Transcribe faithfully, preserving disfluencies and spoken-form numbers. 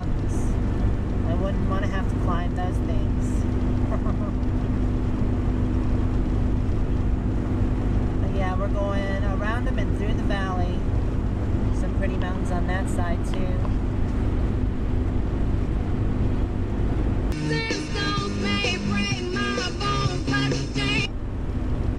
I wouldn't want to have to climb those things. But yeah, we're going around them and through the valley. Some pretty mountains on that side too.